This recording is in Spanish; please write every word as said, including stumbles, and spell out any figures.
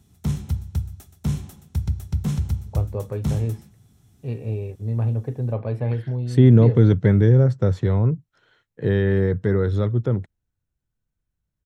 En cuanto a paisajes, eh, eh, me imagino que tendrá paisajes muy Sí, no, pues diversos. depende de la estación, eh, pero eso es algo también